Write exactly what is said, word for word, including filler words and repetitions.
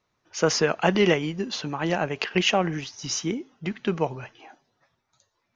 Sa sœur Adélaïde se maria avec Richard le Justicier, duc de Bourgogne.